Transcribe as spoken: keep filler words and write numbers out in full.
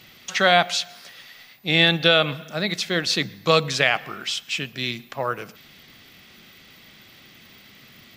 traps. And um, I think it's fair to say bug zappers should be part of